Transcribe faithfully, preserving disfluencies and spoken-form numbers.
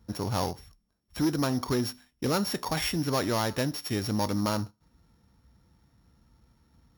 mental health. Through the Man Quiz, you'll answer questions about your identity as a modern man.